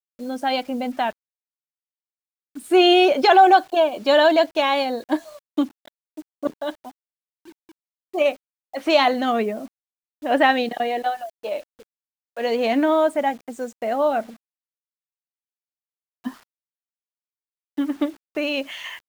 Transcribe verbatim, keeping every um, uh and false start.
no sabía qué inventar. Sí, yo lo bloqueé, yo lo bloqueé a él. Sí, sí, al novio. O sea, a mi novio lo bloqueé. Pero dije, no, ¿será que eso es peor? Sí,